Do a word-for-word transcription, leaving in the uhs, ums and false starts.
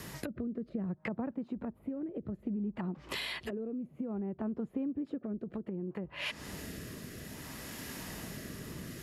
Punto C H, partecipazione e possibilità. La loro missione è tanto semplice quanto potente.